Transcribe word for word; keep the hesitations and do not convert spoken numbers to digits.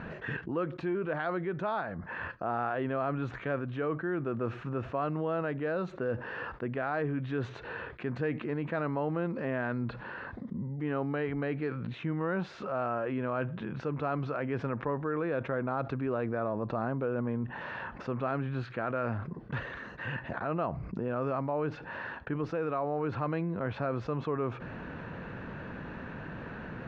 look to to have a good time. Uh, you know, I'm just kind of the joker, the the the fun one, I guess, the the guy who just can take any kind of moment and, you know, make make it humorous. Uh, you know, I sometimes, I guess inappropriately, I try not to be like that all the time, but I mean, sometimes you just gotta, I don't know, you know, I'm always, people say that I'm always humming or have some sort of